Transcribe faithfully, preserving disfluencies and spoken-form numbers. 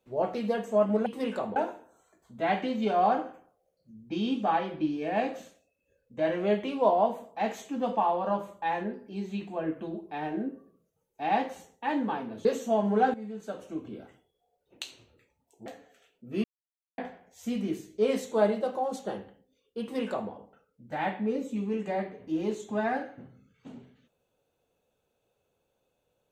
What is that formula? It will come. That is your d by dx derivative of x to the power of n is equal to n x n minus. This formula we will substitute here. We see this a square is the constant. It will come out. That means you will get a square